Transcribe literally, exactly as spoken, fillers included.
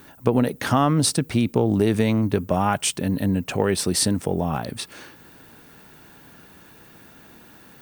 But when it comes to people living debauched and, and notoriously sinful lives,